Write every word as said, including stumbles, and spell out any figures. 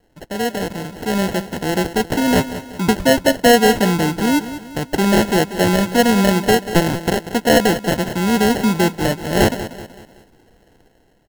Para las menciones a favores de China, disueltas sedes en Beijing, China se abstiene seriamente en la práctica de Estados Unidos de